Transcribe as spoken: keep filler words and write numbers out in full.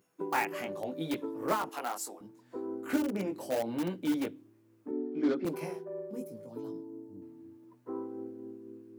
แปดแห่งของอียิปต์ราบพนาศูนย์เครื่องบินของอียิปต์เหลือเพียงแค่ไม่ถึงร้อยลำ